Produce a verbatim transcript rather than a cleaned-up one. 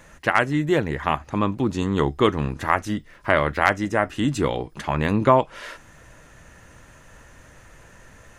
炸鸡店里哈，他们不仅有各种炸鸡，还有炸鸡加啤酒、炒年糕。